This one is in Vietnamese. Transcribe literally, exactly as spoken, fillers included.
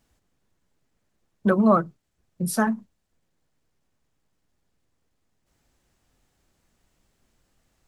Đúng rồi, chính xác.